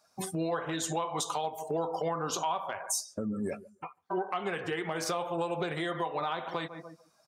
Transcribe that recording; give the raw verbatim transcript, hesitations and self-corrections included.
for his what was called four corners offense. Yeah. I'm going to date myself a little bit here, but when I played